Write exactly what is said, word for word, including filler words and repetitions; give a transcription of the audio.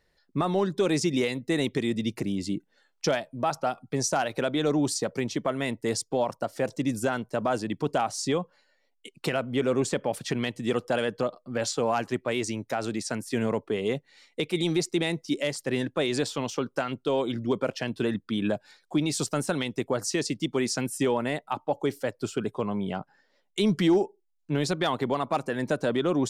ma molto resiliente nei periodi di crisi. Cioè basta pensare che la Bielorussia principalmente esporta fertilizzante a base di potassio, che la Bielorussia può facilmente dirottare verso altri paesi in caso di sanzioni europee, e che gli investimenti esteri nel paese sono soltanto il due per cento del P I L, quindi sostanzialmente qualsiasi tipo di sanzione ha poco effetto sull'economia. In più noi sappiamo che buona parte delle entrate della Bielorussia